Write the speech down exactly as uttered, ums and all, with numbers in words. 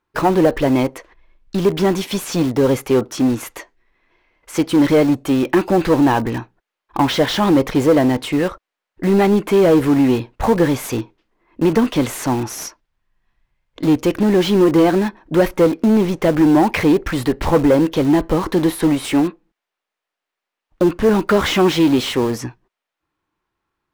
Écran de la planète, il est bien difficile de rester optimiste. C'est une réalité incontournable. En cherchant à maîtriser la nature, l'humanité a évolué, progressé. Mais dans quel sens ? Les technologies modernes doivent-elles inévitablement créer plus de problèmes qu'elles n'apportent de solutions ? On peut encore changer les choses.